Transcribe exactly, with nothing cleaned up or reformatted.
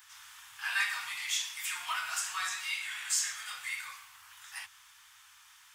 And like communication, if you want to customize a cake, you need to sit with a baker.